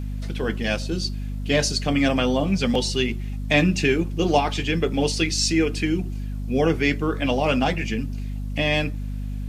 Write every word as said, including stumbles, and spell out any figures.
respiratory gases. Gases coming out of my lungs are mostly N two, little oxygen, but mostly C O two, water vapor, and a lot of nitrogen. And